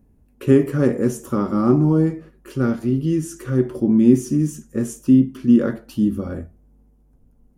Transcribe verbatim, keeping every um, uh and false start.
Kelkaj estraranoj klarigis kaj promesis esti pli aktivaj.